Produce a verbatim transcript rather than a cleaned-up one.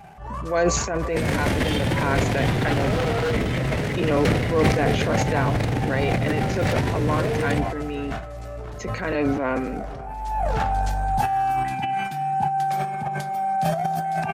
once something happened in the past that kind of, you know, broke that trust down, right? And it took a, a long time for me to kind of um,